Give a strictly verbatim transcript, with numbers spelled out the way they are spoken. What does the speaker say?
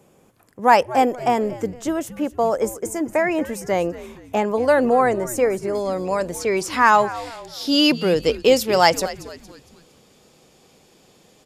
Right, and, and the Jewish people, is it's very interesting, and we'll learn more in the series, you'll learn more in the series, how Hebrew, the Israelites, are